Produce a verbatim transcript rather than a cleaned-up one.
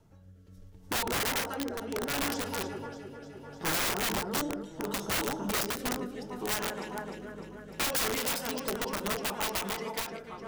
Ocho días, cinco, dos, dos,